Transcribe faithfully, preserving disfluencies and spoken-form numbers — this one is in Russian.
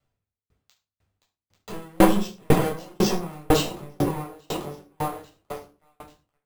Можешь